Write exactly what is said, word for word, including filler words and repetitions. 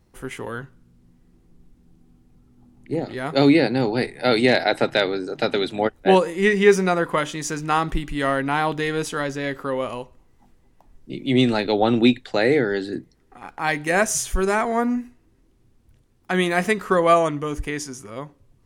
for sure. Yeah. Yeah. Oh yeah. No wait. Oh yeah. I thought that was. I thought there was more. Well, he, he has another question. He says non-P P R, Knile Davis or Isaiah Crowell. You mean like a one-week play, or is it? I guess for that one. I mean, I think Crowell in both cases, though.